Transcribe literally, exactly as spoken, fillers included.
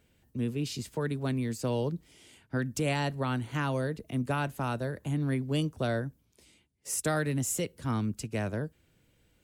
movie. She's forty-one years old. Her dad, Ron Howard, and godfather, Henry Winkler, starred in a sitcom together.